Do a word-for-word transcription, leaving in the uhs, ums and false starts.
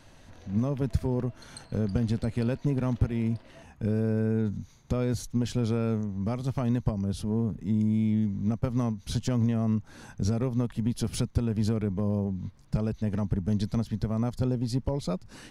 Nowy twór, będzie takie letnie Grand Prix. To jest, myślę, że bardzo fajny pomysł i na pewno przyciągnie on zarówno kibiców przed telewizory, bo ta letnia Grand Prix będzie transmitowana w telewizji Polsat,